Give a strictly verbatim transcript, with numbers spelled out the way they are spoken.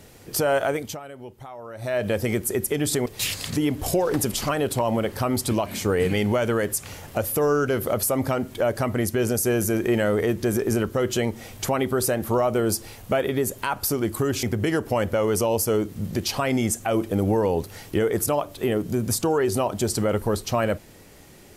Uh, I think China will power ahead. I think it's it's interesting the importance of Chinatown when it comes to luxury. I mean, whether it's a third of, of some com uh, companies' businesses, you know, it, does, is it approaching twenty percent for others? But it is absolutely crucial. The bigger point, though, is also the Chinese out in the world. You know, it's not, you know, the, the story is not just about, of course, China.